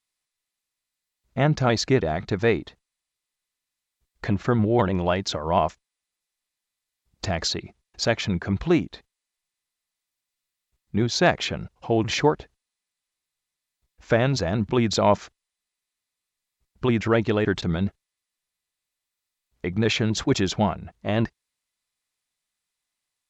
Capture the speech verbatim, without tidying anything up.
Anti-skid activate. Confirm warning lights are off. Taxi section complete. New section, hold short. Fans and bleeds off. Bleeds regulator to man. Ignition switches one and